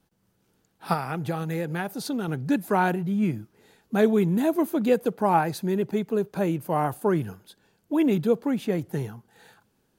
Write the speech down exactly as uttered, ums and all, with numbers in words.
Hi, I'm John Ed Matheson, and a good Friday to you. May we never forget the price many people have paid for our freedoms. We need to appreciate them.